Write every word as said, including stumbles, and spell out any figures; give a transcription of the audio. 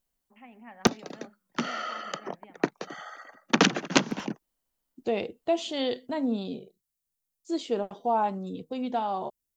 看一看，然后有没有发行软件嘛。对，但是那你自学的话，你会遇到